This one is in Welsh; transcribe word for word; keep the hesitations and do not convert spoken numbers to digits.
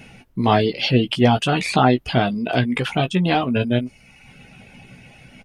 Mae heigiadau llau pen yn gyffredin iawn yn yn